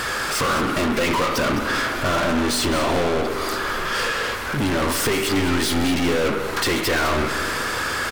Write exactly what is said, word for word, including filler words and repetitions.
firm and bankrupt them. Uh, and this, you know, whole, you know, fake news media takedown